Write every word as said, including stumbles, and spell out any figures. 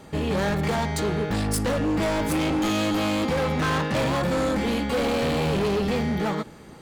I've got to spend every minute of my every day in your